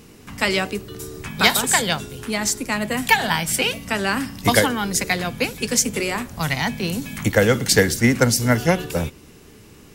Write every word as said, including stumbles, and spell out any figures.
Καλλιόπη. Γεια σου, Καλλιόπη. Γεια σου, τι κάνετε? Καλά, εσύ? Καλά. Πόσο χρονών κα... είσαι, Καλλιόπη? είκοσι τρία. Ωραία, τι? Η Καλλιόπη, ξέρεις τι, ήταν στην αρχαιότητα.